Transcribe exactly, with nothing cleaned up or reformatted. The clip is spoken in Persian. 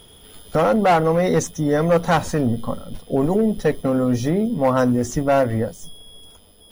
دارند برنامه اس تی ام را تحصیل می کنند: علوم، تکنولوژی، مهندسی و ریاضی.